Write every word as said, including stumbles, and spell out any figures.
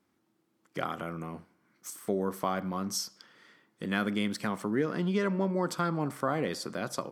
God, I don't know, four or five months. And now the games count for real. And you get them one more time on Friday, so that's all.